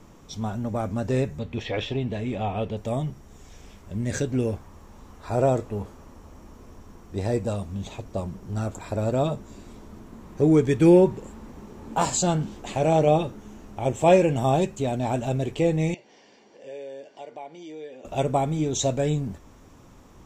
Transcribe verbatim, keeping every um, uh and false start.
اسمع انه بعد ما داب بده شي عشرين دقيقة عادة، بناخد له حرارته بهيدا، بنحطها بنعرف الحرارة، هو بدوب احسن حرارة على الفايرنهايت يعني على الامريكاني أربعمية وسبعين